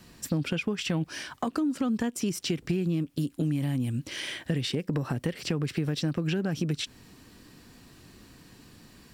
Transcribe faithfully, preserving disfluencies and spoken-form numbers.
z tą przeszłością, o konfrontacji z cierpieniem i umieraniem. Rysiek, bohater, chciałby śpiewać na pogrzebach i być